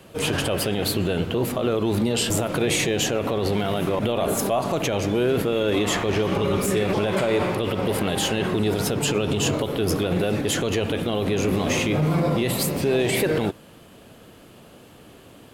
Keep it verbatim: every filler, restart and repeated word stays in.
przy kształceniu studentów, ale również w zakresie szeroko rozumianego doradztwa, chociażby w, jeśli chodzi o produkcję mleka i produktów mlecznych. Uniwersytet Przyrodniczy pod tym względem, jeśli chodzi o technologię żywności, jest świetną